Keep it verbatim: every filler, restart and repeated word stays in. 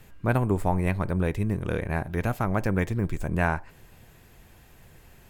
ไม่ต้องดูฟ้องแย้งของจำเลยที่หนึ่งเลยนะหรือถ้าฟังว่าจำเลยที่หนึ่งผิดสัญญา